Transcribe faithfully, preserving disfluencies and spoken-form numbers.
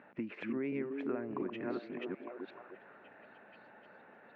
The three languages